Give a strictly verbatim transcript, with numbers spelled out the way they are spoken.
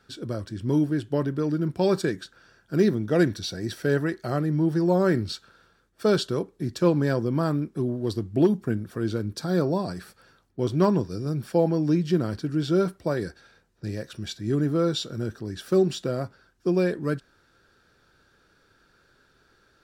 about his movies, bodybuilding and politics, and even got him to say his favourite Arnie movie lines. First up, he told me how the man who was the blueprint for his entire life was none other than former Leeds United reserve player, the ex-Mister Universe and Hercules film star, the late Reg...